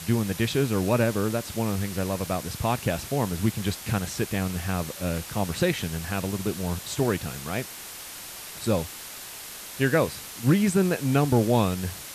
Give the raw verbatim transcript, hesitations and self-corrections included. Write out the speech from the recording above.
doing the dishes or whatever. That's one of the things I love about this podcast form is we can just kind of sit down and have a conversation and have a little bit more story time, right? So here goes. Reason number one